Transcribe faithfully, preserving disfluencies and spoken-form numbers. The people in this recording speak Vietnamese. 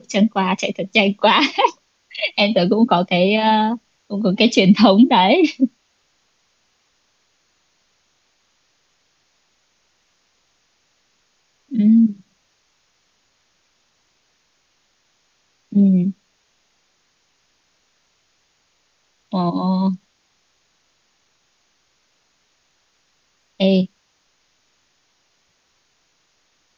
chân quá, chạy thật nhanh quá. Em tưởng cũng có cái ờ, cũng có cái truyền thống đấy. Ừ, ừ, ồ, ê,